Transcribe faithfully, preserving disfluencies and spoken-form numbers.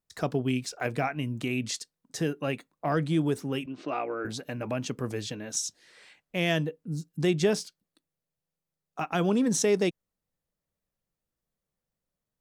couple weeks, I've gotten engaged to like argue with Leighton Flowers and a bunch of provisionists. And they just, I won't even say they